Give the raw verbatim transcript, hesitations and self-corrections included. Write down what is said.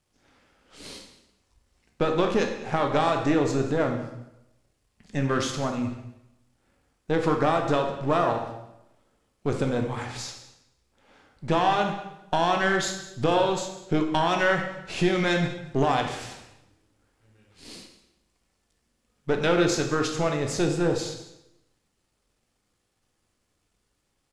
But look at how God deals with them in verse twenty. Therefore God dealt well with the midwives. God honors those who honor human life. But notice in verse twenty it says this.